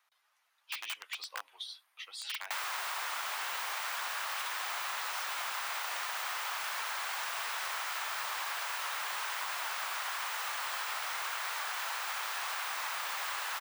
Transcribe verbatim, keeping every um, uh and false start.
Szliśmy przez obóz, przez szajkę.